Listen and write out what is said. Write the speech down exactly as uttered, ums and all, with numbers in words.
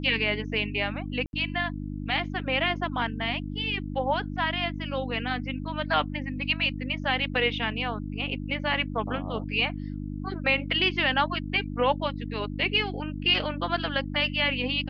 किया गया जैसे इंडिया में। लेकिन मैं ऐसा मेरा ऐसा मानना है कि बहुत सारे ऐसे लोग हैं ना जिनको मतलब अपनी जिंदगी में इतनी सारी परेशानियां होती हैं, इतनी सारी प्रॉब्लम्स हाँ होती हैं, वो मेंटली जो है ना वो इतने ब्रोक हो चुके होते हैं कि उनके उनको मतलब लगता है कि यार यही एक